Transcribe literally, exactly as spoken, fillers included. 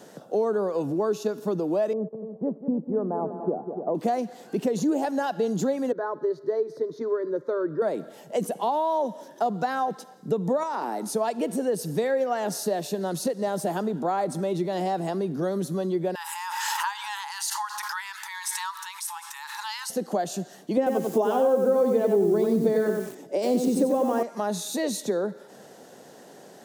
order of worship for the wedding, just keep your mouth shut, okay? Because you have not been dreaming about this day since you were in the third grade. It's all about the bride. So I get to this very last session. I'm sitting down and say, how many bridesmaids you're going to have, how many groomsmen you're going to have, how you're going to escort the grandparents down, things like that. And I asked the question, you're going to have a flower girl, you're going to have a ring bearer. And she said, well, my, my sister...